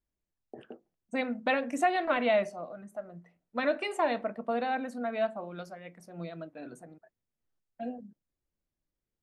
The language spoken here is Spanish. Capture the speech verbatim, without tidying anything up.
Sí, pero quizá yo no haría eso, honestamente. Bueno, quién sabe, porque podría darles una vida fabulosa, ya que soy muy amante de los animales.